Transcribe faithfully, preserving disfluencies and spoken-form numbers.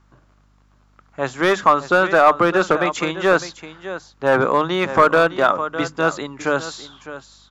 has raised concerns that operators will make changes that will only further their business interests.